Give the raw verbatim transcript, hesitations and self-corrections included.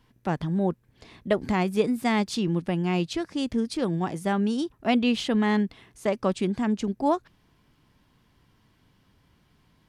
vào tháng một. Động thái diễn ra chỉ một vài ngày trước khi Thứ trưởng Ngoại giao Mỹ Wendy Sherman sẽ có chuyến thăm Trung Quốc.